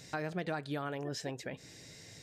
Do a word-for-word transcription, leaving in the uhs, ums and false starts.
Oh, that's my dog yawning, listening to me.